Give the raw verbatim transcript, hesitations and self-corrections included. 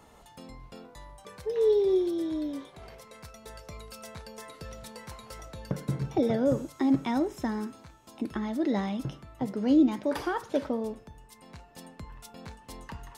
Whee! Hello, I'm Elsa, and I would like a green apple popsicle.